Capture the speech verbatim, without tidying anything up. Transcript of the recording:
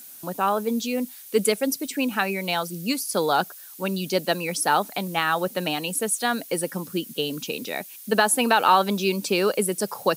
With Olive and June, the difference between how your nails used to look when you did them yourself and now with the Mani system is a complete game changer. The best thing about Olive and June too is it's a quick